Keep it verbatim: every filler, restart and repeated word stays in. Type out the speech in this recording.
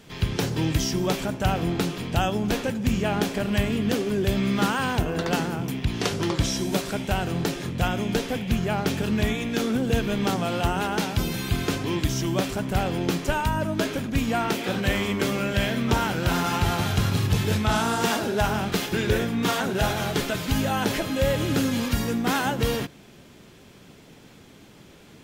ובשוע חתרו, תרו ותגביה קרנינו למעלה. ובשוע חתרו, תרו ותגביה קרנינו למעלה. ובשוע חתרו, תרו ותגביה קרנינו למעלה. למעלה, למעלה, ותגביה קרנינו למעלה.